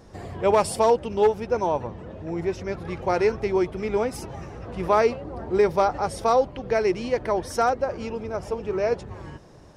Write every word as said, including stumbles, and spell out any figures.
é o asfalto novo Vida Nova, um investimento de quarenta e oito milhões, que vai levar asfalto, galeria, calçada e iluminação de L E D